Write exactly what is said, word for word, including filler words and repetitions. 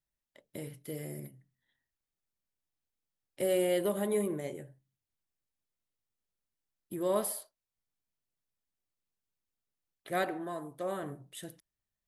Este, eh, dos años y medio. ¿Y vos? Claro, un montón. Yo